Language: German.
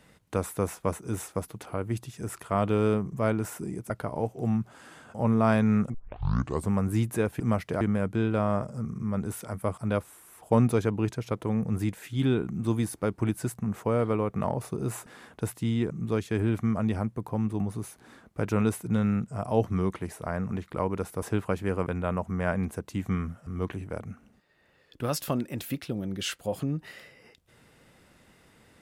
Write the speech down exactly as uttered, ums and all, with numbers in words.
dass das was ist, was total wichtig ist, gerade weil es jetzt auch um online geht. Also man sieht sehr viel, immer stärker mehr Bilder, man ist einfach an der Front solcher Berichterstattung und sieht viel, so wie es bei Polizisten und Feuerwehrleuten auch so ist, dass die solche Hilfen an die Hand bekommen. So muss es bei JournalistInnen auch möglich sein. Und ich glaube, dass das hilfreich wäre, wenn da noch mehr Initiativen möglich werden. Du hast von Entwicklungen gesprochen.